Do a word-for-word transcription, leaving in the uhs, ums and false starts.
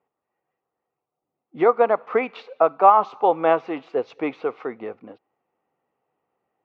You're going to preach a gospel message that speaks of forgiveness.